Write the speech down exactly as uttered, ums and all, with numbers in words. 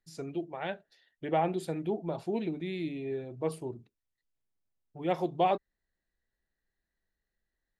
الصندوق معاه، بيبقى عنده صندوق مقفول ودي باسورد، وياخد بعض